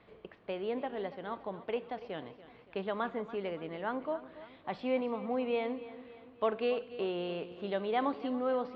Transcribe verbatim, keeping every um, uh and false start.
expedientes relacionados con prestaciones, que es lo más sensible que tiene el banco. Allí venimos muy bien porque eh, si lo miramos sin nuevos